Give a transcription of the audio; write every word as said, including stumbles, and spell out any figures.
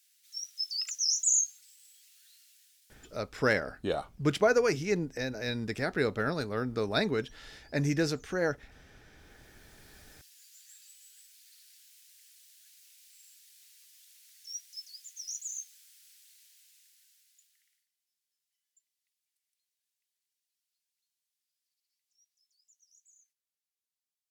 a prayer. Yeah. Which, by the way, he and, and, and DiCaprio apparently learned the language, and he does a prayer.